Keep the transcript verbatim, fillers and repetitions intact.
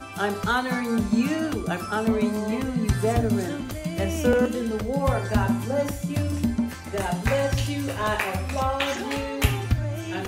I'm honoring you. I'm honoring you, you veteran that served in the war. God bless you. God bless you. I applaud you. I'm